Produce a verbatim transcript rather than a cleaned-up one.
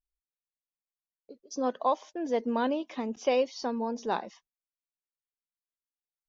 It is not often that money can save someone's life.